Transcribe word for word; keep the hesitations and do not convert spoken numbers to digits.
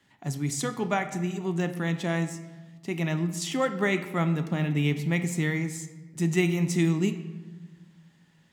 As we circle back to the Evil Dead franchise, taking a short break from the Planet of the Apes mega series to dig into le-